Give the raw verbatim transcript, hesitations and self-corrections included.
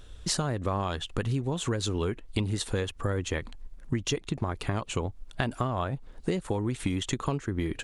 This I advised, but he was resolute in his first project, rejected my counsel, and I, therefore, refused to contribute.